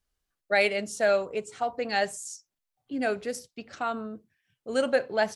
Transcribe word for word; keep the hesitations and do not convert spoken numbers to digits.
right? And so it's helping us, you know, just become a little bit less